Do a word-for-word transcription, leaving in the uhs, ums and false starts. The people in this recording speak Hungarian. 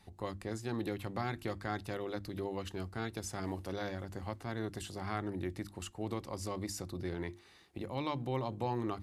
okkal kezdjem. Ugye, hogyha bárki a kártyáról le tudja olvasni a kártyaszámot, a lejárati határidőt és az a három jegyű titkos kódot, azzal vissza tud élni. Ugye alapból a banknak